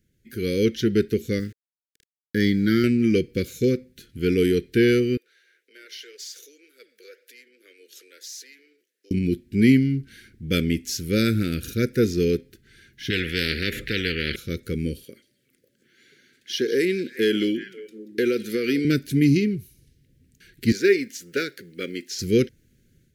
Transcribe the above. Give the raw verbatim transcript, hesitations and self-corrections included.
הקראות שבתוכה אינן לא פחות ולא יותר מאשר סכום הפרטים המוכנסים ומותנים במצווה האחת הזאת של ואהבת לרעך כמוך, שאין אלו אלא דברים מתמיהים, כי זה יצדק במצוות